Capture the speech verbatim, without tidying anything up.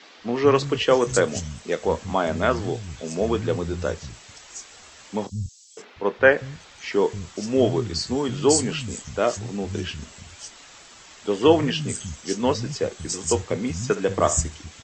Ми вже розпочали тему, яка має назву «Умови для медитації». Ми говоримо про те, що умови існують зовнішні та внутрішні. До зовнішніх відноситься підготовка місця для практики.